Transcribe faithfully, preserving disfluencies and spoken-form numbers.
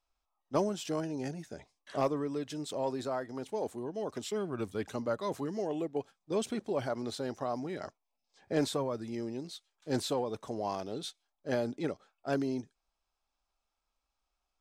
No one's joining anything. Other religions, all these arguments, well, if we were more conservative, they'd come back. Oh, if we were more liberal, those people are having the same problem we are. And so are the unions, and so are the Kiwanis. And, you know, I mean,